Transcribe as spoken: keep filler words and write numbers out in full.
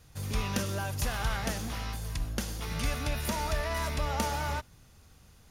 in a lifetime.